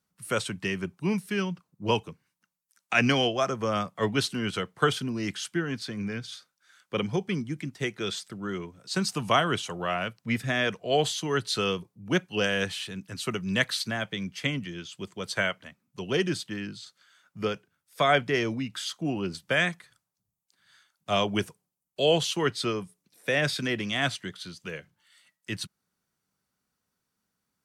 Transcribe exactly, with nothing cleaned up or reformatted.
Professor David Bloomfield, welcome. I know a lot of uh, our listeners are personally experiencing this, but I'm hoping you can take us through. Since the virus arrived, we've had all sorts of whiplash and, and sort of neck-snapping changes with what's happening. The latest is that five-day-a-week school is back uh, with all sorts of fascinating asterisks there. It's